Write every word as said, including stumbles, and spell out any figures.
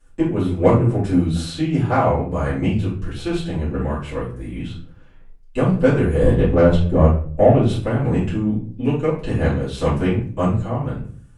It was wonderful to see how, by means of persisting in remarks like these, young Featherhead at last got all his family to look up to him as something uncommon.